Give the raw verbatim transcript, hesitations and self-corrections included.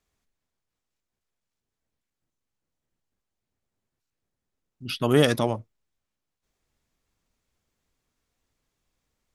مش طبيعي طبعا.